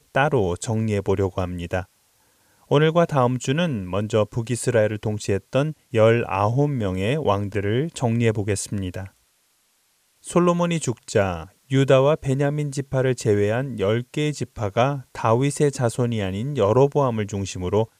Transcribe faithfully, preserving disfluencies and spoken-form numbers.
따로 정리해 보려고 합니다. 오늘과 다음 주는 먼저 북이스라엘을 통치했던 열아홉 명의 왕들을 정리해 보겠습니다. 솔로몬이 죽자 유다와 베냐민 지파를 제외한 열 개의 지파가 다윗의 자손이 아닌 여로보암을 중심으로